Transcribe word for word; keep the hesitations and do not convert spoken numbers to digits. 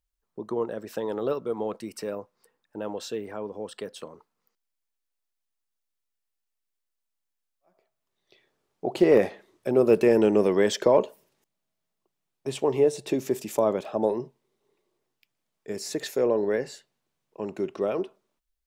We'll go into everything in a little bit more detail, and then we'll see how the horse gets on. Okay, another day and another race card. This one here is a two fifty-five at Hamilton. It's a six furlong race on good ground.